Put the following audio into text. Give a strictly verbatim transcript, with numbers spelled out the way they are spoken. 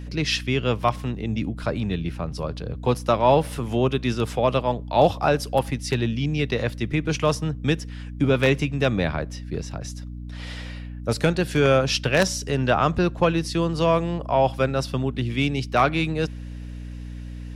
schwere Waffen in die Ukraine liefern sollte. Kurz darauf wurde diese Forderung auch als offizielle Linie der F D P beschlossen, mit überwältigender Mehrheit, wie es heißt. Das könnte für Stress in der Ampelkoalition sorgen, auch wenn das vermutlich wenig dagegen ist.